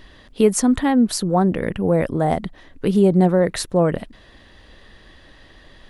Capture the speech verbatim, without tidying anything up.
He had sometimes wondered where it led, but he had never explored it.